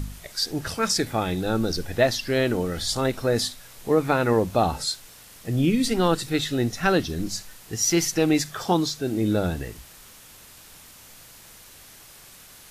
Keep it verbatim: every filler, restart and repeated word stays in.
and classifying them as a pedestrian or a cyclist or a van or a bus. And using artificial intelligence, the system is constantly learning.